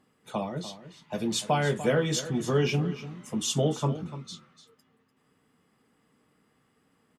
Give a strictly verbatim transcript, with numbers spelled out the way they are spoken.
cars have inspired various conversions from small companies.